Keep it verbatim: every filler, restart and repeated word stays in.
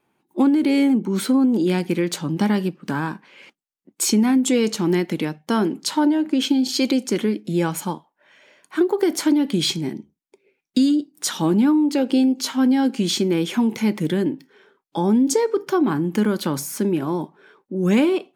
오늘은 무서운 이야기를 전달하기보다 지난주에 전해드렸던 처녀귀신 시리즈를 이어서 한국의 처녀귀신은 이 전형적인 처녀귀신의 형태들은 언제부터 만들어졌으며 왜